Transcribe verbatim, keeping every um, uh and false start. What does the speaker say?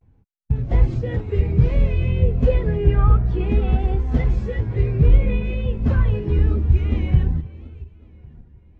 That should be me, giving you a kiss. That should be me, buying you gifts.